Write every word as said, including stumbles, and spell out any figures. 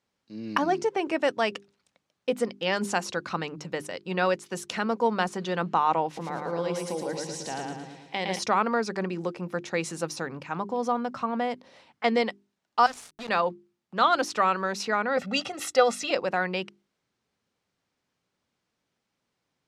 Mm. I like to think of it like it's an ancestor coming to visit. You know, it's this chemical message in a bottle from, from our, our early solar system. system. And astronomers are going to be looking for traces of certain chemicals on the comet. And then us, you know, non-astronomers here on Earth, we can still see it with our naked